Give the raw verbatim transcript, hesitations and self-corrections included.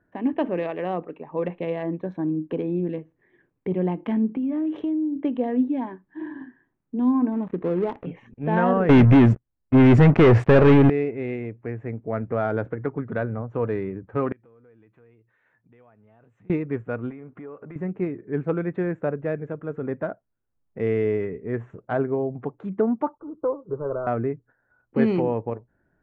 O sea, no está sobrevalorado porque las obras que hay adentro son increíbles, pero la cantidad de gente que había, no, no, no se podía estar. No, y, dis- y dicen que es terrible, eh, pues en cuanto al aspecto cultural, ¿no? Sobre, sobre todo lo del hecho de, de bañarse, de estar limpio. Dicen que el solo hecho de estar ya en esa plazoleta eh, es algo un poquito, un poquito desagradable, pues Mm, por, por